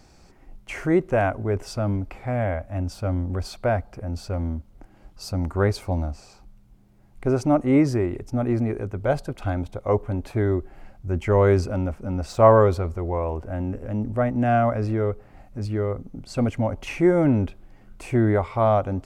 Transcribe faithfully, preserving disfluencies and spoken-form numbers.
treat that with some care and some respect and some some gracefulness. Because it's not easy. It's not easy at the best of times to open to the joys and the and the sorrows of the world. And and right now, as you're as you're so much more attuned to your heart and